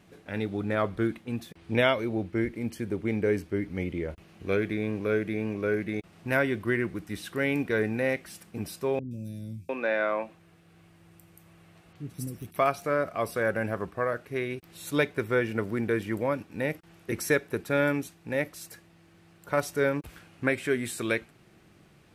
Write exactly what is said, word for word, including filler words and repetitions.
and it will now boot into, now it will boot into the Windows Boot Media. Loading, loading, loading. Now you're greeted with this screen. Go next, install now. now. To make it faster, I'll say I don't have a product key. Select the version of Windows you want, next. Accept the terms, next. Custom. Make sure you select